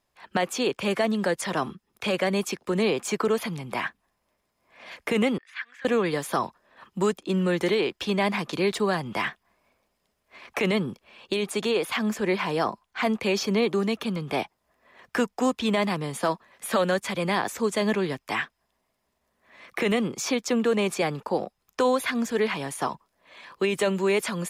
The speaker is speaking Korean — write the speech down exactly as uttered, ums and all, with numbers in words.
마치 대간인 것처럼 대간의 직분을 직으로 삼는다. 그는 상소를 올려서 뭇 인물들을 비난하기를 좋아한다. 그는 일찍이 상소를 하여 한 대신을 논핵했는데 극구 비난하면서 서너 차례나 소장을 올렸다. 그는 실증도 내지 않고 또 상소를 하여서 의정부의 정사